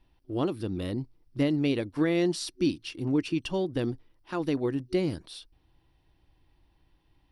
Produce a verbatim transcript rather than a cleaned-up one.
One of the men then made a grand speech in which he told them how they were to dance.